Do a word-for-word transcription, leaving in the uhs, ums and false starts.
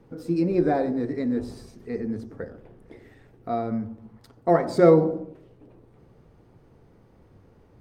I don't see any of that in this in this, in this prayer. Um, all right, so